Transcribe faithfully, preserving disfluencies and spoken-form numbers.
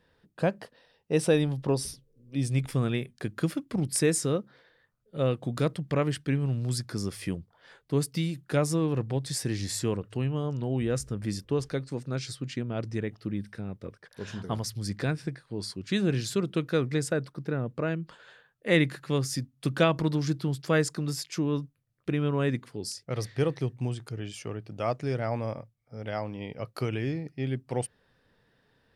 Как е сега един въпрос изниква, нали? Какъв е процеса, а, когато правиш, примерно, музика за филм? Тоест ти каза, работи с режисьора. Той има много ясна визия. Тоест, както в нашия случай имаме арт-директори и така нататък. Ама с музикантите какво се случи? За режисьора той казва, гледай, сега тук трябва да направим еди каква си, такава продължителност, това искам да се чува, примерно, еди какво си. Разбират ли от музика режисьорите? Дават ли реална, реални акъли или просто